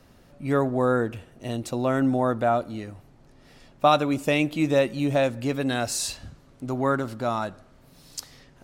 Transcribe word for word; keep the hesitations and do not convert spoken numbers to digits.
your word and to learn more about you. Father, we thank you that you have given us the word of God.